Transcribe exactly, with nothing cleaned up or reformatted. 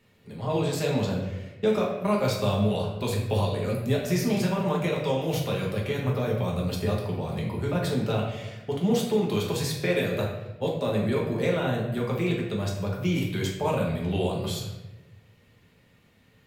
Niin mä haluaisin semmoisen, joka rakastaa mua tosi paljon. Ja siis niin. Se varmaan kertoo musta jotakin, että mä kaipaan tämmöistä jatkuvaa niin kuin hyväksyntää. Mutta musta tuntuisi tosi spedeltä ottaa niin kuin joku eläin, joka vilpittömästi vaikka viihtyisi paremmin luonnossa.